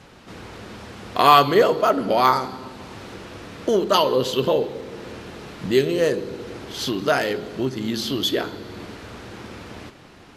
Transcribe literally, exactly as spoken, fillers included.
啊，没有办法悟道的时候，宁愿死在菩提树下。